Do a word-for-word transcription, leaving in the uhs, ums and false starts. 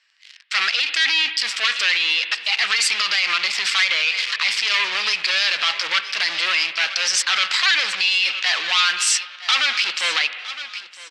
From eight thirty to four thirty every single day, Monday through Friday, I feel really good about the work that I'm doing, but there's this other part of me that wants other people like